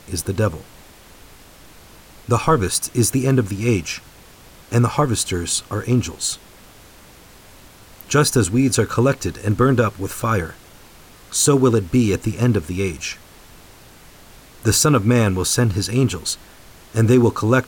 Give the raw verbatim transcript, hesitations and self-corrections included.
is the devil. The harvest is the end of the age, and the harvesters are angels. Just as weeds are collected and burned up with fire, so will it be at the end of the age. The Son of Man will send his angels, and they will collect